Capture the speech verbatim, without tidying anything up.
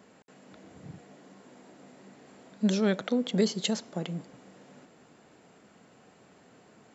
джой а кто у тебя сейчас парень